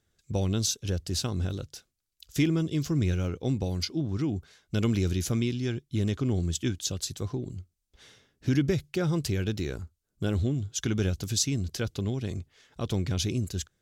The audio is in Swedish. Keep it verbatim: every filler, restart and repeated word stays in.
Barnens rätt i samhället. Filmen informerar om barns oro när de lever i familjer i en ekonomiskt utsatt situation. Hur Rebecca hanterade det när hon skulle berätta för sin trettonåring att de kanske inte